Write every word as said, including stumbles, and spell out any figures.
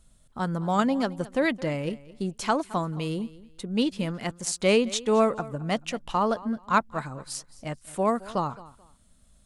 On the morning of the third day, he telephoned me to meet him at the stage door of the Metropolitan Opera House at four o'clock.